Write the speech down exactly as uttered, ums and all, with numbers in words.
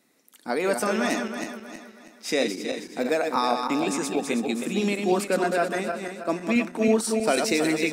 आगे बात समझ में? चलिए, अगर आप इंग्लिश स्पोकन की फ्री में कोर्स करना चाहते हैं, कंप्लीट कोर्स साढ़े छः घंटे